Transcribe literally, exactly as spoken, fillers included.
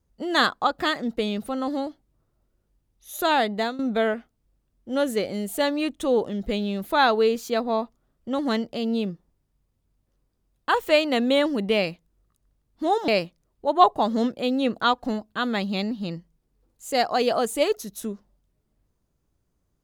na ɔka mpanyimfo no ho sɔre dɛm ber no dze nsɛm yi too mpanyimfo a woehyia hɔ no hɔn enyim. Afei na mehu dɛ hom dɛ wɔbɔkɔ hom enyim ako ama hɛn hen, sɛ ɔyɛ ɔsɛe tutu.